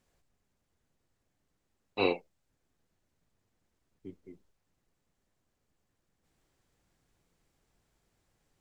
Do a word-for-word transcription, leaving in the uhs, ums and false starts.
ええ。うんうん。